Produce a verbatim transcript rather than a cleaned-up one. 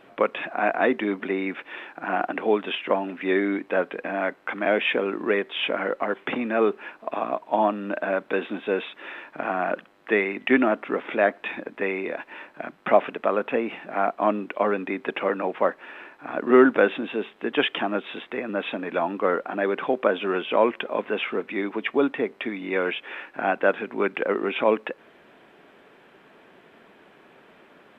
But I, I do believe uh, and hold a strong view that uh, commercial rates are, are penal uh, on uh, businesses. Uh, They do not reflect the uh, profitability uh, on, or indeed the turnover. Uh, rural businesses, they just cannot sustain this any longer, and I would hope as a result of this review, which will take two years, uh, that it would uh, result